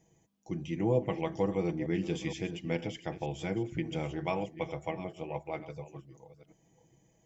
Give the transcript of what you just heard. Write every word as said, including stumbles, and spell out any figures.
Continua per la corba de nivell de sis-cents metres cap al zero fins a arribar a les plataformes de la planta de formigó.